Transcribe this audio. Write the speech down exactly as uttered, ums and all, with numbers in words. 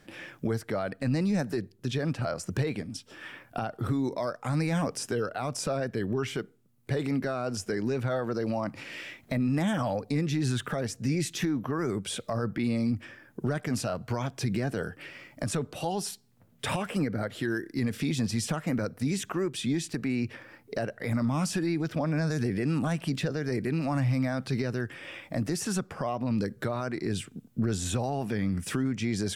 with God. And then you have the, the Gentiles, the pagans, uh, who are on the outs. They're outside. They worship pagan gods. They live however they want. And now in Jesus Christ, these two groups are being reconciled, brought together. And so Paul's talking about here in Ephesians, he's talking about these groups used to be at animosity with one another. They didn't like each other. They didn't want to hang out together. And this is a problem that God is resolving through Jesus